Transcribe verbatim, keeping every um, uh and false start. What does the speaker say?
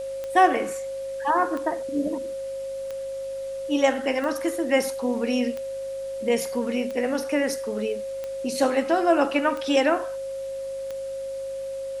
¿sabes? Ah, pues, ah, mira. Y le tenemos que descubrir, descubrir, tenemos que descubrir. Y sobre todo lo que no quiero